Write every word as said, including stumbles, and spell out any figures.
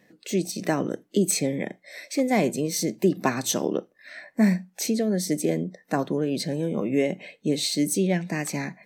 聚集到了一千人，现在已经是第八周了。那七周的时间导读了与陈永有约，也实际让大家